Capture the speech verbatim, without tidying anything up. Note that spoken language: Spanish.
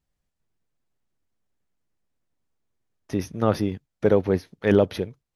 Sí, no, sí, pero pues es la opción.